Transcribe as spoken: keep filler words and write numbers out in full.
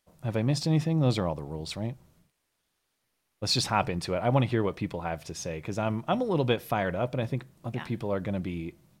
Have I missed anything? Those are all the rules, right? Let's just hop into it. I want to hear what people have to say because I'm I'm a little bit fired up, and I think other yeah. people are going to be